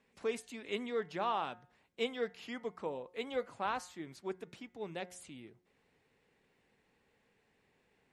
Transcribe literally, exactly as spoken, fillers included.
placed you in your job, in your cubicle, in your classrooms with the people next to you.